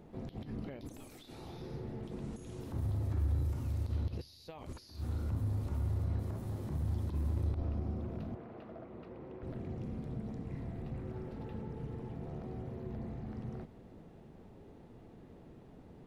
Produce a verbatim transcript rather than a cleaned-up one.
Grab the power saw. This sucks.